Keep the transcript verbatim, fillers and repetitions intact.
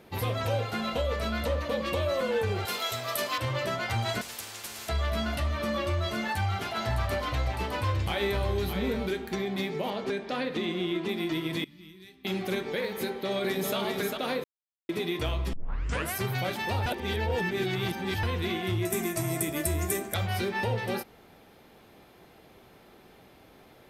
Ai auzi mândră când îi bate tai di di di di di. Intră pețători în sate tai di di da. Vrei să faci plati omelit nici mai di di di di di di di. Cam să popos